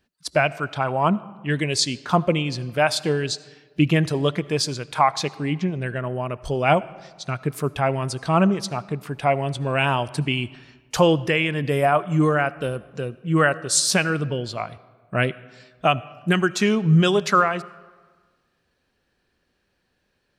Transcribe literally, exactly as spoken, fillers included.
It's bad for Taiwan. You're going to see companies, investors begin to look at this as a toxic region, and they're going to want to pull out. It's not good for Taiwan's economy. It's not good for Taiwan's morale to be told day in and day out, you are at the, the you are at the center of the bullseye, right? Um, number two, militarized